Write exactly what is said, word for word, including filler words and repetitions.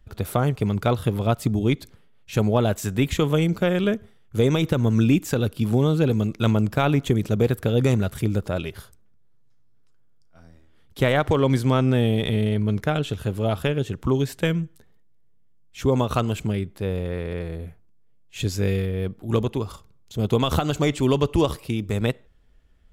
כתפיים כמנכ"ל חברה ציבורית שאמורה להצדיק שווים כאלה, ואם היית ממליץ על הכיוון הזה למנכ"לית שמתלבטת כרגע אם להתחיל את התהליך. כי היה פה לא מזמן מנכ"ל של חברה אחרת, של פלוריסטם, שהוא אמר חד משמעית שזה, הוא לא בטוח. זאת אומרת, הוא אמר חד משמעית שהוא לא בטוח, כי באמת